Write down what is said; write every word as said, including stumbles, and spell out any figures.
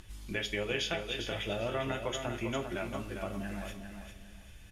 Desde Odesa se trasladaron a Constantinopla, donde permanecen.